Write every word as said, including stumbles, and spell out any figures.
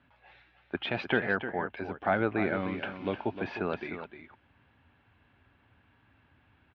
The Chester Airport is a privately owned local facility.